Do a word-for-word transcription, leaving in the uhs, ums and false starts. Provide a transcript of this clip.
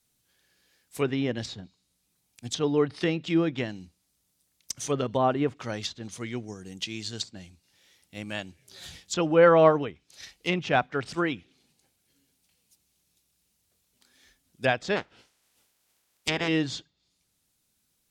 for the innocent. And so, Lord, thank you again for the body of Christ and for your word. In Jesus' name, amen. So where are we? In chapter three. That's it. It is